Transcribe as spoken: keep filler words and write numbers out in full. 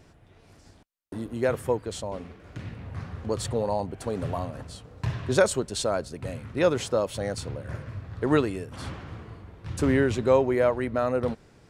You, you got to focus on what's going on between the lines, because that's what decides the game. The other stuff's ancillary. It really is. Two years ago, we out-rebounded them.